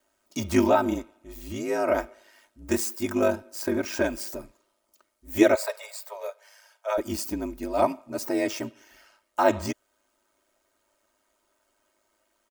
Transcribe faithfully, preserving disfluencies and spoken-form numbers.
и делами вера достигла совершенства. Вера содействовала э, истинным делам настоящим, а